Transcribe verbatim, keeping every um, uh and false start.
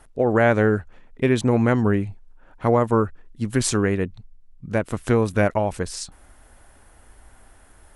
or rather, it is no memory, however eviscerated, that fulfills that office.